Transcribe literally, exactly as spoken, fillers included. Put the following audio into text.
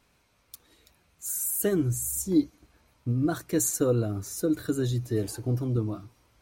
Scène ci Marcassol, seule très agitée, elle se contente de moi.